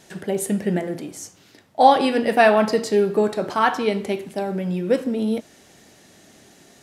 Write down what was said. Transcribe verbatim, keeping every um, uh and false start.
to play simple melodies. Or even if I wanted to go to a party and take the theremin with me,